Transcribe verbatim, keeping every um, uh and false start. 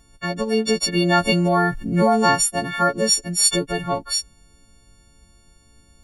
I believed it to be nothing more nor less than a heartless and stupid hoax.